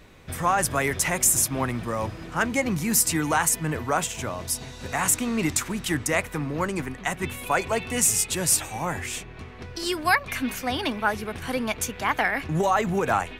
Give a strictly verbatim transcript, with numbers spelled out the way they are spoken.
Surprised by your text this morning, bro. I'm getting used to your last-minute rush jobs, but asking me to tweak your deck the morning of an epic fight like this is just harsh. You weren't complaining while you were putting it together. Why would I?